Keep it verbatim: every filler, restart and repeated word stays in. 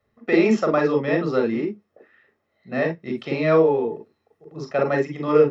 pensa mais ou menos ali, né? E quem é o, os caras mais ignorantes